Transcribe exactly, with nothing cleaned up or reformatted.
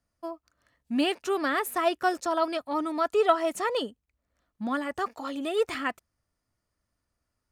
मेट्रोमा cycle चलाउने अनुमति रहेछ नि। मलाई त कहिल्यै थाहा